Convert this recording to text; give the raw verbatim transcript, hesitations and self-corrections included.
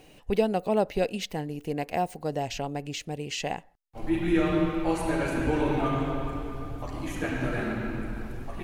hogy annak alapja Isten létének elfogadása, megismerése. A Biblia azt nevezi bolondnak, aki istentelen, aki